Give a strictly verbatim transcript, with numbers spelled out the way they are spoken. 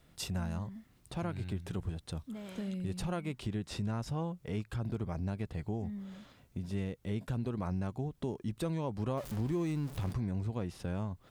지나요. 음. 철학의 음. 길 들어보셨죠? 네. 네. 이제 철학의 길을 지나서 에이칸도를 만나게 되고 음. 이제 에이칸도를 만나고 또 입장료가 무라, 무료인 단풍 명소가 있어요.